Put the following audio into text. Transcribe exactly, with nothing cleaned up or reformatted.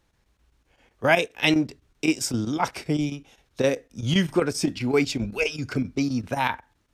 right? And it's lucky that you've got a situation where you can be that.